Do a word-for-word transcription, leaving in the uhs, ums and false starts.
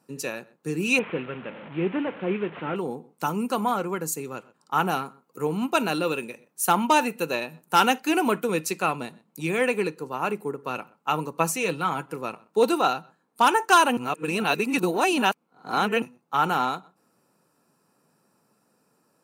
செஞ்ச பெரிய செல்வந்தர். எதுல கை வச்சாலும் தங்கமா அறுவடை செய்வார். ஆனா ரொம்ப நல்லவருங்க. சம்பாதித்தத தனக்குன்னு மட்டும் வச்சுக்காம ஏழைகளுக்கு வாரி கொடுப்பாராம். அவங்க பசியெல்லாம் ஆற்றுவாராம். பொதுவா பணக்காரங்க அப்படின்னு அதிங்குதுவா. ஆனா